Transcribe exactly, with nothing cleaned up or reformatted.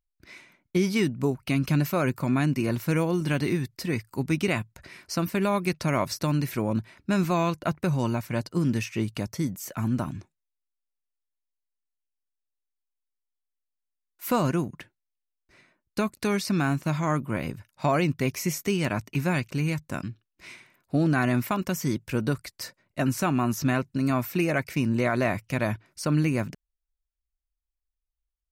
I ljudboken kan det förekomma en del föråldrade uttryck och begrepp som förlaget tar avstånd ifrån men valt att behålla för att understryka tidsandan. Förord. doktor Samantha Hargrave har inte existerat i verkligheten. Hon är en fantasiprodukt, en sammansmältning av flera kvinnliga läkare som levde